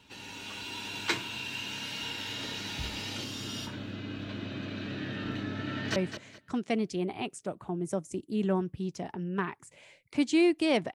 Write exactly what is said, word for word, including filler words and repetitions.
Both Confinity and X dot com is obviously Elon, Peter, and Max. Could you give